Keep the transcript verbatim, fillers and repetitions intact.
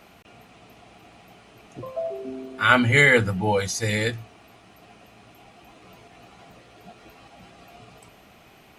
"I'm here," the boy said.